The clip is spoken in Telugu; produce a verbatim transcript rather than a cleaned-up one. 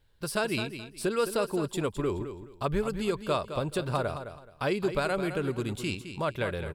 ఒకసారి సిల్వర్ సాకు వచ్చినప్పుడు అభివృద్ధి యొక్క పంచధార ఐదు పారామీటర్లు గురించి మాట్లాడాను.